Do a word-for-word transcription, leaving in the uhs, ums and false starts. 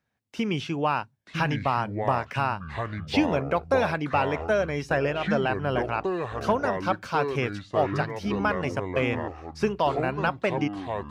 ที่มีชื่อว่าฮันนิบาลบาคาชื่อเหมือนดรฮันนิบาลเลกเตอร์ใน Silence of the Lambs นั่นแหละครับเขานำทัพคาร์เทจออกจากที่มั่นในสเปนซึ่งตอนนั้นนับเป็นดิน